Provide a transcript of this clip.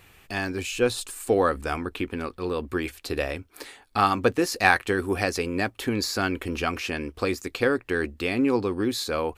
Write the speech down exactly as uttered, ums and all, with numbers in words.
and there's just four of them. We're keeping it a little brief today. Um, but this actor, who has a Neptune-Sun conjunction, plays the character Daniel LaRusso,